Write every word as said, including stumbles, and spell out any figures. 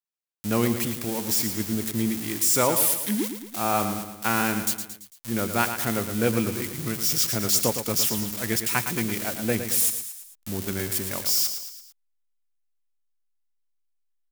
knowing people obviously within the community itself, mm-hmm. um, and you know, that kind of level of ignorance has kind of stopped us from, I guess, tackling it at length more than anything else.